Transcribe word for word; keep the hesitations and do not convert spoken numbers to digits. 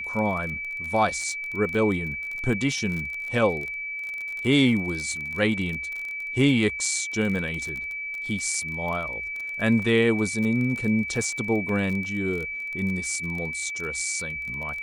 crime, vice, rebellion, perdition, hell. He was radiant. He exterminated. He smiled, and there was an incontestable grandeur in this monstrous Saint Michael.